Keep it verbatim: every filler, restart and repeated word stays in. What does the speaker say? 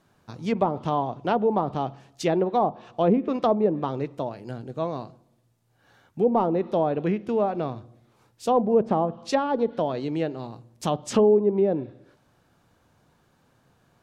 ยี่บางทอนะบัวบางทอเจียนแล้วก็อ๋อฮิตุนตอเมียนบางในต่อยนะนึกก็อ๋อบัวบางในต่อยเดี๋ยวไปฮิตัวเนาะซ้อมบัวชาวจ้าในต่อยยี่เมียนอ๋อชาวโชยี่เมียน